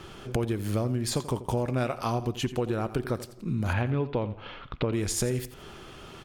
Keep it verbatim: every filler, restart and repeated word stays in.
pôjde veľmi vysoko corner, alebo či pôjde napríklad Hamilton, ktorý je safe.